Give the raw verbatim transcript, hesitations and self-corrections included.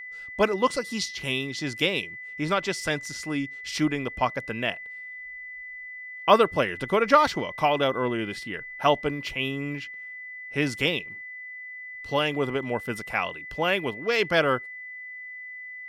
But it looks like he's changed his game. He's not just senselessly shooting the puck at the net. Other players, Dakota Joshua, called out earlier this year, helping change his game. Playing with a bit more physicality. Playing with way better